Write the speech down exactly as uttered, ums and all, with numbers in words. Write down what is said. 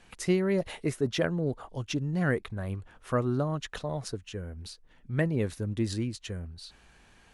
Bacteria is the general or generic name for a large class of germs, many of them disease germs.